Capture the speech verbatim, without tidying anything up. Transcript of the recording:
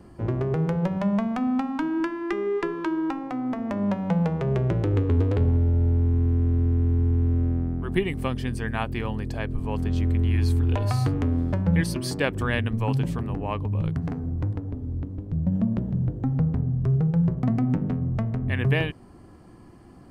Repeating functions are not the only type of voltage you can use for this. Here's some stepped random voltage from the Wogglebug. An advantage